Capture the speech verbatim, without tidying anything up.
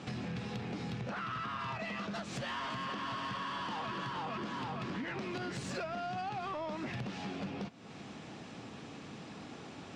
Out in the sun, in the sun.